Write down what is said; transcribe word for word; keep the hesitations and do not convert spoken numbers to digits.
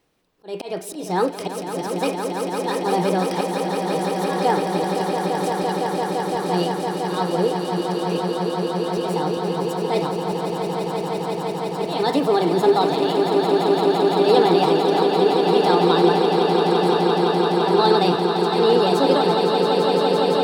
我哋繼續思想啟蒙式，我哋去到啟蒙章，係教會嘅時候低頭。因為我天父，我哋滿心多謝你，因為你係宇宙萬物愛我哋，你耶穌基督